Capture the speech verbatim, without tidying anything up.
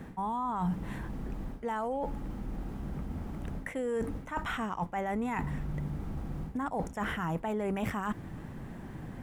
อ๋อแล้วคือถ้าผ่าออกไปแล้วเนี่ยหน้าอกจะหายไปเลยไหมคะ